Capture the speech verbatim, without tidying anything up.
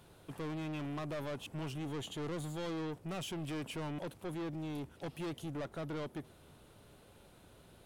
Wypełnieniem ma dawać możliwość rozwoju naszym dzieciom, odpowiedniej opieki dla kadry opiekuńczej.